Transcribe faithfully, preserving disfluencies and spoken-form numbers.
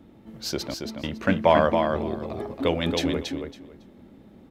system. system. The print bar, bar will uh, go into it.